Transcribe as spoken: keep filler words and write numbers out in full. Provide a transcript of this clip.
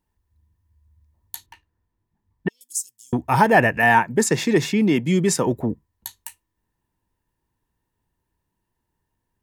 A haɗa da ɗaya bisa shida shine biyu bisa uku.